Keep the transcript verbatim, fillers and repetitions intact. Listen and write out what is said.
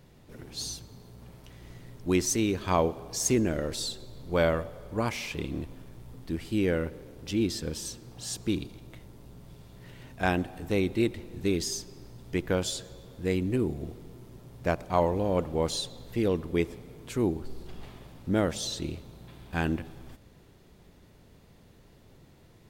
We see how sinners were rushing to hear Jesus speak. And they did this because they knew that our Lord was filled with truth, mercy, and